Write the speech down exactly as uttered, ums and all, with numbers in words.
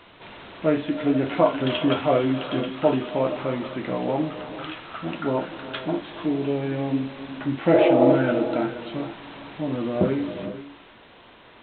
basically your couplers, your hose, your polypipe hose to go on. Well, that's called a um, compression rail adapter, one of those.